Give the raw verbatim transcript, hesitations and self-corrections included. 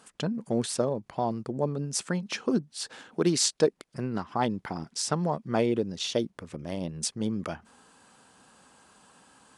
often also upon the women's French hoods, with his stick in the hind part, somewhat made in the shape of a man's member.